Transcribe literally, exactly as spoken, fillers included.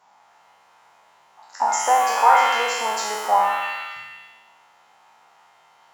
отстаньте хватит лезть в мой телефон